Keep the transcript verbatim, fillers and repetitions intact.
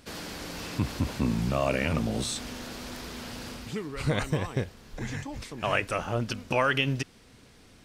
Not animals. You read my mind. We should talk sometime. I like to hunt bargain.